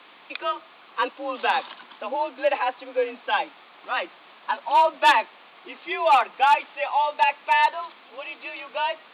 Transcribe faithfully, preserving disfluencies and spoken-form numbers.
kicker and pull back. The whole blade has to be going inside, right? And all back. If you are guys say all back paddle, what do you do, you guys?